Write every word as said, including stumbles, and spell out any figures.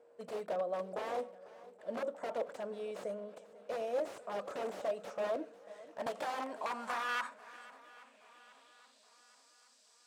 They do go a long way. Another product I'm using is our crochet trim, and again on there